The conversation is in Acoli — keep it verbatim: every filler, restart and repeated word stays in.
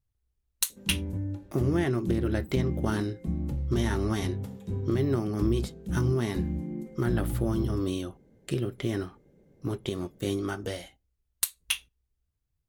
Ongwen obedo latin kwan me angwen me nongo mich angwen ma lapwony omiyo ki lutino mutimo penj maber.